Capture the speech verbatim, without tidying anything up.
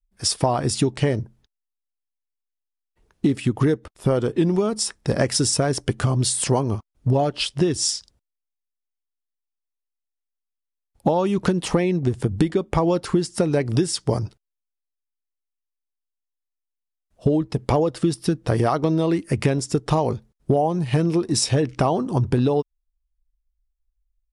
as far as you can. If you grip further inwards, the exercise becomes stronger. Watch this. Or you can train with a bigger power twister like this one. Hold the power twister diagonally against the towel. One handle is held down on below.